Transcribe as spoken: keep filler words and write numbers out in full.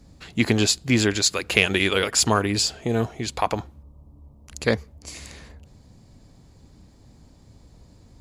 You can just, these are just like candy, they're like Smarties, you know, you just pop them. Okay.